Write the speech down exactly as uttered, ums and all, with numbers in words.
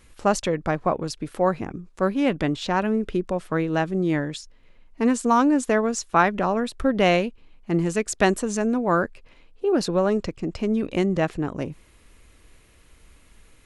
flustered by what was before him, for he had been shadowing people for eleven years, and as long as there was five dollars per day and his expenses in the work, he was willing to continue indefinitely.